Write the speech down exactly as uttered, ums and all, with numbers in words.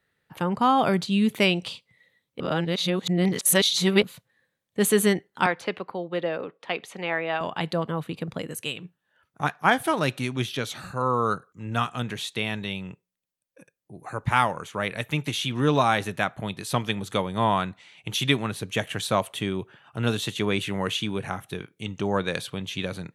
phone call? Or do you think this isn't our typical widow type scenario? I don't know if we can play this game. I, I felt like it was just her not understanding her powers, right? I think that she realized at that point that something was going on, and she didn't want to subject herself to another situation where she would have to endure this when she doesn't